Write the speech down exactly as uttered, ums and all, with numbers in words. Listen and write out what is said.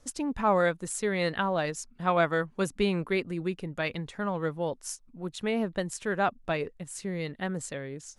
The resisting power of the Syrian allies, however, was being greatly weakened by internal revolts, which may have been stirred up by Assyrian emissaries.